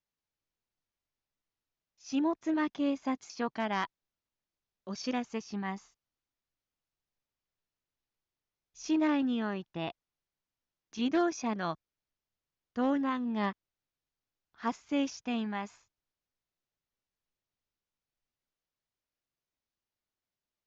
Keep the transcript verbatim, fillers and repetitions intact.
下妻警察署からお知らせします。市内において自動車の盗難が発生しています。